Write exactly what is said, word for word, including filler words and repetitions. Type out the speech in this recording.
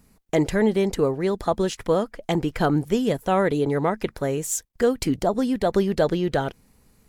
and turn it into a real published book and become the authority in your marketplace, go to w w w dot